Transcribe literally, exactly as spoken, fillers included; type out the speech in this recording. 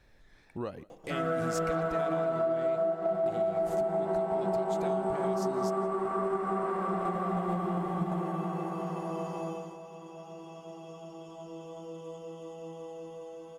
Right. And he's got that out of the way. He threw a couple of touchdown passes.